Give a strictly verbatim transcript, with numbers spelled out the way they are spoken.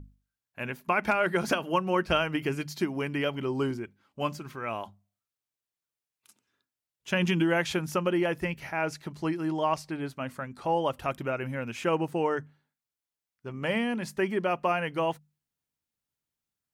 And if my power goes out one more time because it's too windy, I'm going to lose it once and for all. Changing direction. Somebody I think has completely lost it is my friend Cole. I've talked about him here on the show before. The man is thinking about buying a golf